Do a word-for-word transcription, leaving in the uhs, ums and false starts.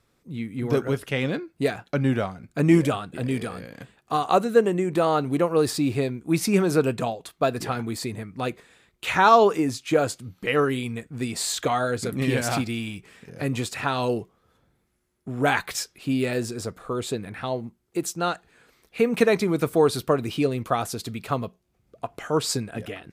You you were with Kanan? Yeah, a New Dawn, a New yeah, Dawn, yeah, a New yeah, Dawn. Yeah, yeah. Uh, other than a New Dawn, we don't really see him. We see him as an adult by the time yeah. we've seen him. Like Cal is just burying the scars of P S T D yeah. Yeah. and just how wrecked he is as a person, and how it's not him connecting with the Force as part of the healing process to become a a person again.